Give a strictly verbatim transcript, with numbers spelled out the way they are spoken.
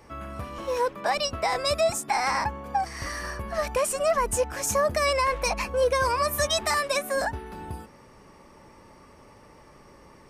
っぱりダメでした。私には自己紹介なんて荷が重すぎたんです。